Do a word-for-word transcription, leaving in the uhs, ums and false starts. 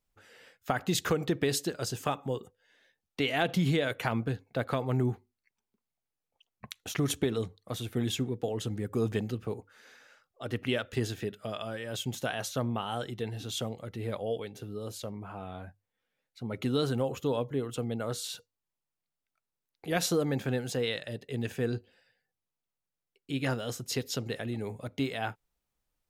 faktisk kun det bedste at se frem mod. Det er de her kampe, der kommer nu. Slutspillet, og så selvfølgelig Super Bowl, som vi har gået og ventet på. Og det bliver pissefedt, og, og jeg synes, der er så meget i den her sæson og det her år indtil videre, som har, som har givet os enormt store oplevelser, men også, jeg sidder med en fornemmelse af, at N F L ikke har været så tæt, som det er lige nu, og det er